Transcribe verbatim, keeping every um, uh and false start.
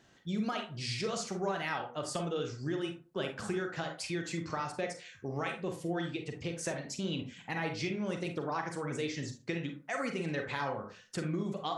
you might just run out of some of those really like clear-cut tier two prospects right before you get to pick seventeen. And I genuinely think the Rockets organization is going to do everything in their power to move up